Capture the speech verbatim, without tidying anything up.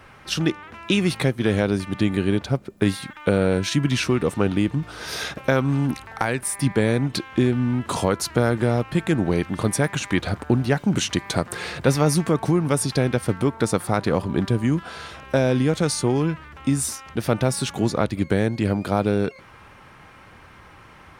schon eine Ewigkeit wieder her, dass ich mit denen geredet habe. Ich äh, schiebe die Schuld auf mein Leben. Ähm, als die Band im Kreuzberger Pick and Wait ein Konzert gespielt hat und Jacken bestickt hat. Das war super cool und was sich dahinter verbirgt, das erfahrt ihr auch im Interview. Äh, Liotta Soul ist eine fantastisch großartige Band. Die haben gerade